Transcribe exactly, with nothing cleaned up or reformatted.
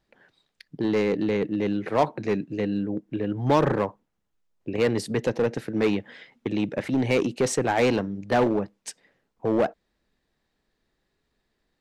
ل... ل... للرق... لل... لل... للمره اللي هي نسبتها ثلاثة في المية اللي يبقى فيه نهائي كاس العالم دوت هو